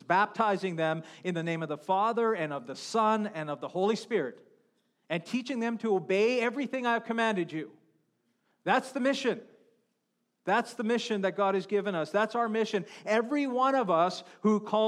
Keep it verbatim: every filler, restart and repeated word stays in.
baptizing them in the name of the Father and of the Son and of the Holy Spirit, and teaching them to obey everything I have commanded you. That's the mission. That's the mission that God has given us. That's our mission. Every one of us who calls